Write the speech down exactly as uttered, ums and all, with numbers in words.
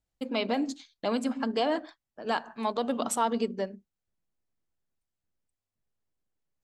ما يبانش لو انت محجبه. لا، الموضوع بيبقى صعب جدا.